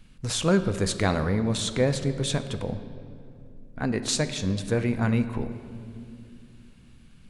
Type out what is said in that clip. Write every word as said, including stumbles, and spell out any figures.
The slope of this gallery was scarcely perceptible, and its sections very unequal.